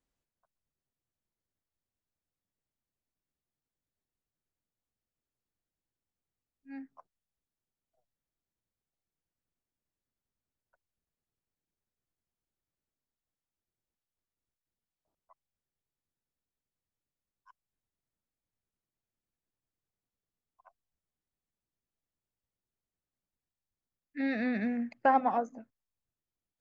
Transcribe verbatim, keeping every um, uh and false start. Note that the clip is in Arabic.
مم. مم. مم. فاهمة قصدك.